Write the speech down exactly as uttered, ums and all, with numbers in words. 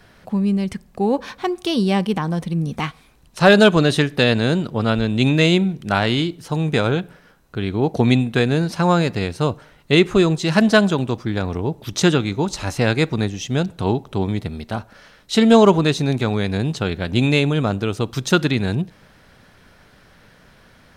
고민을 듣고 함께 이야기 나눠드립니다. 사연을 보내실 때는 원하는 닉네임, 나이, 성별, 그리고 고민되는 상황에 대해서 에이포 용지 한 장 정도 분량으로 구체적이고 자세하게 보내주시면 더욱 도움이 됩니다. 실명으로 보내시는 경우에는 저희가 닉네임을 만들어서 붙여드리는